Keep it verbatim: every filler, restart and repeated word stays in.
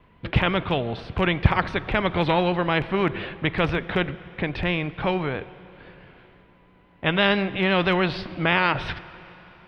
chemicals, putting toxic chemicals all over my food because it could contain COVID. And then, you know, there was masks.